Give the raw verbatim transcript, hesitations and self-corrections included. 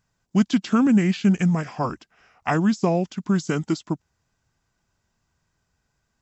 With determination in my heart, I resolve to present this proposal